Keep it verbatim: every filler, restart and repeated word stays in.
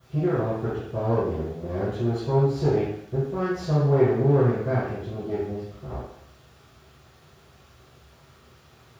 Peter offered to follow the young man to his home city and find some way to lure him back into giving his crop.